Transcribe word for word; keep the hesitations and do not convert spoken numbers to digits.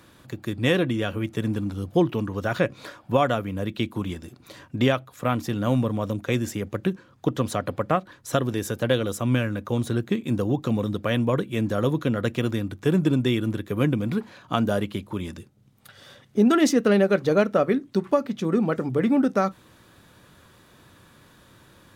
நேரடியாகவே தெரிந்திருந்தது போல் தோன்றுவதாக வாடாவின் அறிக்கை கூறியது. டியாக் பிரான்சில் நவம்பர் மாதம் கைது செய்யப்பட்டு குற்றம் சாட்டப்பட்டார். சர்வதேச தடகள சம்மேளன கவுன்சிலுக்கு இந்த ஊக்க மருந்து பயன்பாடு எந்த அளவுக்கு நடக்கிறது என்று தெரிந்திருந்தே இருந்திருக்க வேண்டும் என்று அந்த அறிக்கை கூறியது. இந்தோனேசிய தலைநகர் ஜகார்த்தாவில் துப்பாக்கிச்சூடு மற்றும் வெடிகுண்டு தாக்கு